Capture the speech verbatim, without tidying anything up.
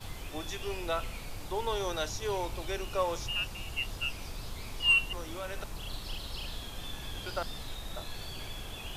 ご自分がどのような死を遂げるかを知ると言われた。